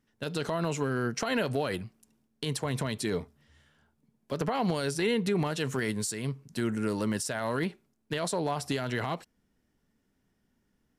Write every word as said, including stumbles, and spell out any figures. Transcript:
that the Cardinals were trying to avoid in twenty twenty-two. But the problem was they didn't do much in free agency due to the limited salary. They also lost DeAndre Hopkins.